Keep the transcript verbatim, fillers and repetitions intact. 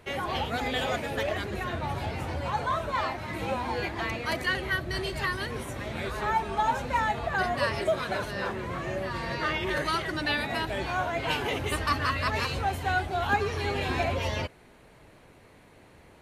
Run middle of the second episode. I love that. I don't have many talents. I love that. But that is one of them. Uh, welcome, America. Oh my God. Which was so cool. Are you really engaged?